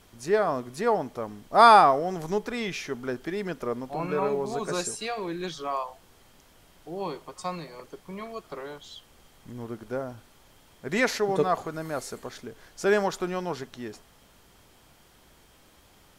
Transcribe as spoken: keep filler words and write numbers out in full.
Где он? Где он там? А, он внутри еще, блядь, периметра. Но он на углу засел и лежал. Ой, пацаны, так у него трэш. Ну так да. Режь его так... нахуй на мясо, пошли. Смотри, может у него ножик есть.